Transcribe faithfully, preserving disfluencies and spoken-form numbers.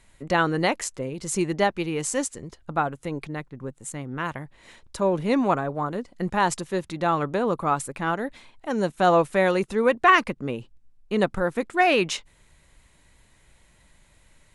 Down the next day to see the deputy assistant about a thing connected with the same matter, told him what I wanted, and passed a fifty dollar bill across the counter, and the fellow fairly threw it back at me, in a perfect rage.